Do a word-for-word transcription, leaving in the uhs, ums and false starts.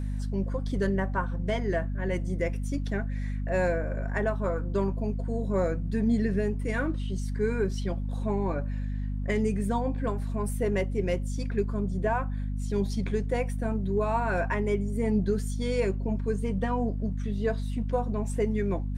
ce concours qui donne la part belle à la didactique. Hein. Euh, alors, dans le concours deux mille vingt et un, puisque si on reprend un exemple en français mathématiques, le candidat, si on cite le texte, hein, doit analyser un dossier composé d'un ou, ou plusieurs supports d'enseignement.